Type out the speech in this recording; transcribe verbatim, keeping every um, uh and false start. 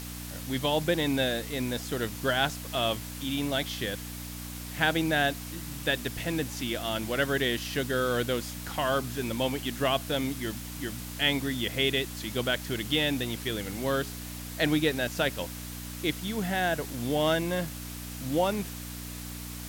We've all been in the in the sort of grasp of eating like shit, having that that dependency on whatever it is, sugar or those carbs, and the moment you drop them, you're you're angry, you hate it, so you go back to it again, then you feel even worse, and we get in that cycle. If you had one one